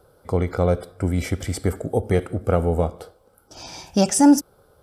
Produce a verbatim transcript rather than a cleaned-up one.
kolika let tu výši příspěvku opět upravovat? Jak jsem